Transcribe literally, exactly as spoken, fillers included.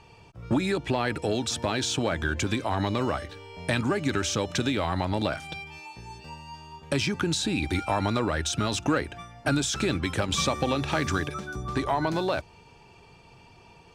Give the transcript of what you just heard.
We applied Old Spice Swagger to the arm on the right and regular soap to the arm on the left. As you can see, the arm on the right smells great and the skin becomes supple and hydrated. The arm on the left